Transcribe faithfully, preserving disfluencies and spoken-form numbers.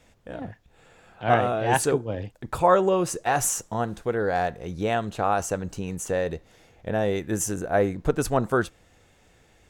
Yeah. yeah. All right, uh, ask so away. Carlos S on Twitter at Yamcha seventeen said, and I this is I put this one first.